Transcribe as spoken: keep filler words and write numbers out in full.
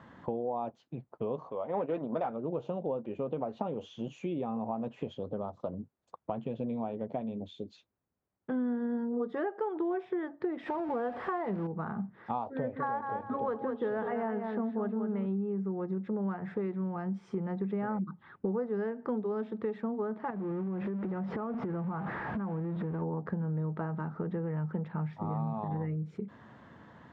沟啊隔阂，因为我觉得你们两个如果生活，比如说对吧，像有时区一样的话，那确实对吧，很完全是另外一个概念的事情。嗯，我觉得更多是对生活的态度吧。啊，对对对对。如果就觉得哎呀，生活这么没意思，我就这么晚睡，这么晚起，那就这样吧。我会觉得更多的是对生活的态度。如果是比较消极的话，那我就觉得我可能没有办法和这个人很长时间待在一起。